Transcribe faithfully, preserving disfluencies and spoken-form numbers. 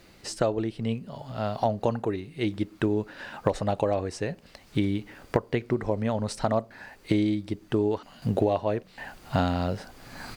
ইচ্ছাৱলীখিনিক অংকন কৰি এই গীতটো ৰচনা কৰা হৈছে। ই প্ৰত্যেকটো ধৰ্মীয় অনুষ্ঠানত এই গীতটো গোৱা হয়।